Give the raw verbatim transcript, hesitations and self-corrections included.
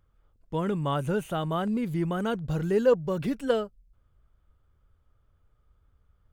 पण माझं सामान मी विमानात भरलेलं बघितलं.